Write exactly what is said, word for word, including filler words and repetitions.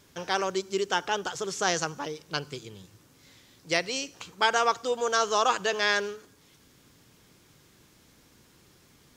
Kalau diceritakan tak selesai sampai nanti ini. Jadi pada waktu munazarah dengan